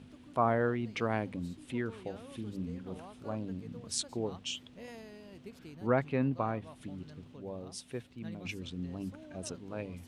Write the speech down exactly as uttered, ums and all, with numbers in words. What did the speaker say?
Fiery dragon, fearful fiend, with flame was scorched. Reckoned by feet, it was fifty measures in length as it lay.